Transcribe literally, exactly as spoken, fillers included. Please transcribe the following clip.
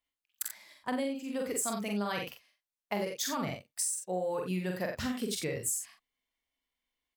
And then if you look at something like electronics or you look at packaged goods,